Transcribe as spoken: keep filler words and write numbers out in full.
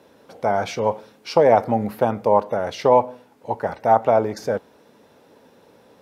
saját magunk fenntartása, akár táplálékszer,